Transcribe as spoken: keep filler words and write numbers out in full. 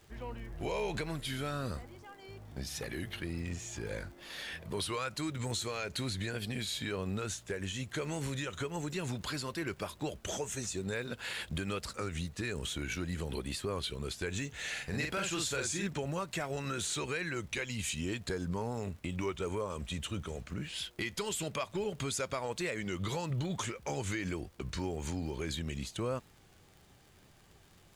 Jean-Luc. Wow, comment tu vas ? Salut Jean-Luc. Salut Chris. Bonsoir à toutes, bonsoir à tous, bienvenue sur Nostalgie. Comment vous dire, comment vous dire, vous présenter le parcours professionnel de notre invité en ce joli vendredi soir sur Nostalgie n'est pas chose facile pour moi car on ne saurait le qualifier tellement il doit avoir un petit truc en plus. Et tant son parcours peut s'apparenter à une grande boucle en vélo. Pour vous résumer l'histoire,